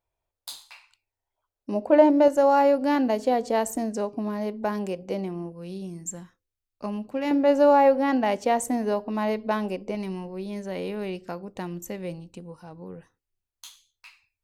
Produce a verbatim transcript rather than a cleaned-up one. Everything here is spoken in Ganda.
Omukulembeze wa Uganda ki akyasinze okumala ebbanga eddene mu buyinza? Omukulembeze wa Uganda akyasinze okumala ebbanga eddene mu buyinza ye Yoweri Kaguta Museveni Tibuhaburwa.